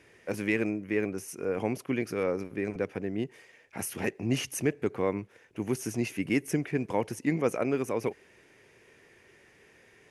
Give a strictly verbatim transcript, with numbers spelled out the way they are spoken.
also während, während des äh, Homeschoolings oder also während der Pandemie, hast du halt nichts mitbekommen. Du wusstest nicht, wie geht's dem Kind, braucht es irgendwas anderes außer